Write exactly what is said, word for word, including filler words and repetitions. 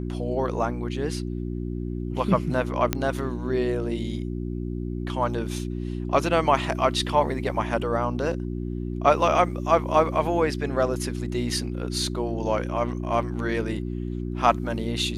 poor at languages. Like I've never, I've never really kind of, I don't know, my he- I just can't really get my head around it. I like I'm, I've, I've always been relatively decent at school. Like I'm, I haven't really had many issues